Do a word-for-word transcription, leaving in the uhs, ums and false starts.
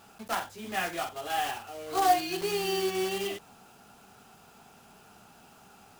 จัดที่แมริออทแล้วแหละเฮ้ยดี